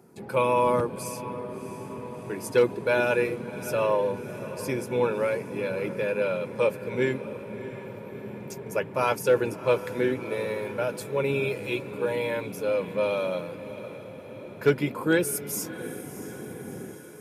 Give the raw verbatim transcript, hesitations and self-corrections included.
Carbs, pretty stoked about it. So, see this morning, right? Yeah, I ate that uh, puff kamut. It's like five servings of puff kamut and then about twenty-eight grams of uh, cookie crisps.